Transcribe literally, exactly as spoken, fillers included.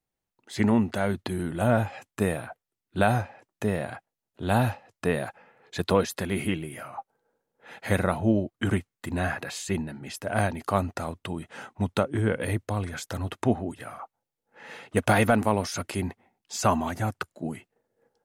Sinun täytyy lähteä, lähteä, lähteä, se toisteli hiljaa. Herra Hu yritti nähdä sinne, mistä ääni kantautui, mutta yö ei paljastanut puhujaa. Ja päivän valossakin sama jatkui.